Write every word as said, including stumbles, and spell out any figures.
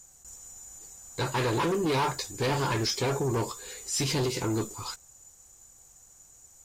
Nach einer langen Jagd wäre eine Stärkung noch sicherlich angebracht.